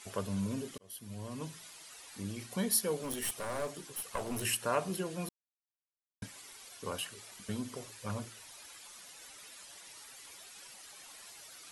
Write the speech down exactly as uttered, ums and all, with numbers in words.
Copa do Mundo próximo ano e conhecer alguns estados, alguns estados e alguns. Eu acho bem importante.